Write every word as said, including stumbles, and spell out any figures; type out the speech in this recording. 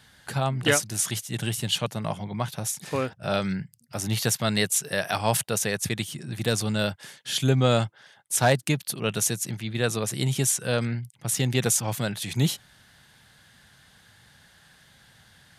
kam, dass ja. du das richtig, den richtigen Shot dann auch mal gemacht hast. Voll. Ähm, also nicht, dass man jetzt äh, erhofft, dass er jetzt wirklich wieder so eine schlimme Zeit gibt oder dass jetzt irgendwie wieder so was Ähnliches ähm, passieren wird. Das hoffen wir natürlich nicht.